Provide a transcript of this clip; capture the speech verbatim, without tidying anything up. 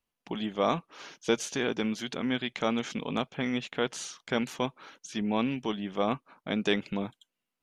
Bolívar setzte er dem südamerikanischen Unabhängigkeitskämpfer Simón Bolívar ein Denkmal.